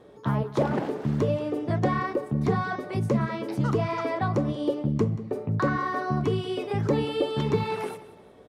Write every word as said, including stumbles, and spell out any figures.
I jumped in the bathtub, it's time to get all clean. I'll be the cleanest